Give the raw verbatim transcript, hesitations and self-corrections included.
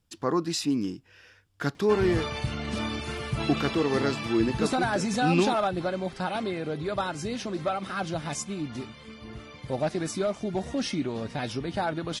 породы свиней, которые... او کاتورو раздвоенный. دوستان عزیزم، شنوندگان محترم رادیو ورزش، امیدوارم هر جا هستید اوقات بسیار خوب و خوشی رو تجربه کرده باشید.